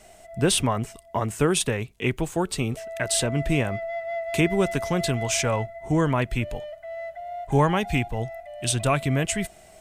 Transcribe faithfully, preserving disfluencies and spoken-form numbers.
This month, on Thursday, April fourteenth at seven p m, Cable with the Clinton will show Who Are My People? Who Are My People is a documentary